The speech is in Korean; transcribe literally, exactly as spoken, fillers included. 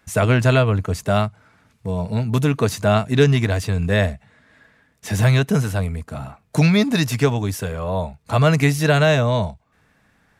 싹을 잘라버릴 것이다. 뭐 어? 묻을 것이다. 이런 얘기를 하시는데 세상이 어떤 세상입니까? 국민들이 지켜보고 있어요. 가만히 계시질 않아요.